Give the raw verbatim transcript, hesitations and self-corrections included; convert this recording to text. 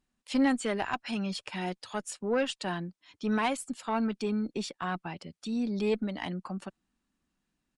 Finanzielle Abhängigkeit trotz Wohlstand. Die meisten Frauen, mit denen ich arbeite, die leben in einem komfortablen